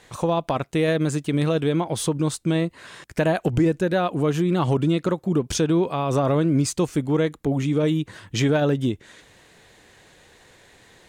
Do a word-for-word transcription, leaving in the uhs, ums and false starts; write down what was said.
Šachová partie mezi těmihle dvěma osobnostmi, které obě teda uvažují na hodně kroků dopředu a zároveň místo figurek používají živé lidi.